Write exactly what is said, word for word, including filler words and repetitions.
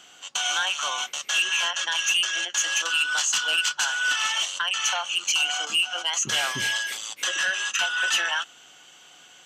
Michael, you have nineteen minutes until you must wake up. I'm talking to you, Felipe Estel. The current temperature out